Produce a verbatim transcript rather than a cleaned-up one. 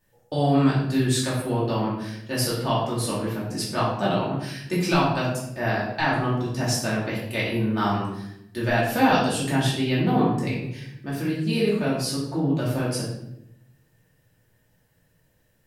om du ska få de resultaten som vi faktiskt pratade om. Det är klart att eh, även om du testar en vecka innan du väl föder så kanske det ger någonting. Men för att ge dig själv så goda förutsättningar